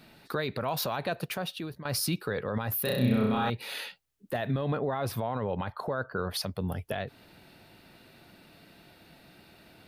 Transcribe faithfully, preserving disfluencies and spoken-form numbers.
great. But also I got to trust you with my secret or my thing or my, that moment where I was vulnerable, my quirk or something like that.